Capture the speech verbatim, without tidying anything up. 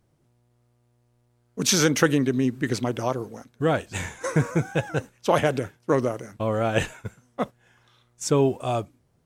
Which is intriguing to me because my daughter went. Right. So I had to throw that in. All right. So uh,